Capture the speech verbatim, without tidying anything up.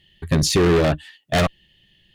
and Syria, and